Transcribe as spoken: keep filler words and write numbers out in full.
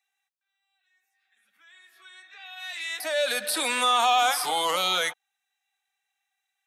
Tell it to my heart for a like